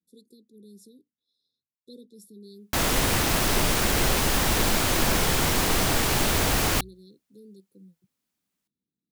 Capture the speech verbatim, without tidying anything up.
África por eso, pero pues también donde como